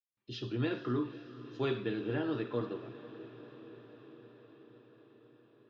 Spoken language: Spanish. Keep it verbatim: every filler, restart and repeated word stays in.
Y su primer club fue Belgrano de Córdoba.